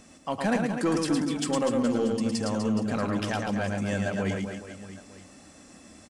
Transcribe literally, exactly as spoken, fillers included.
I'll kind of go through each one of them in a little detail, and then we'll kind of recap them back at the end. That way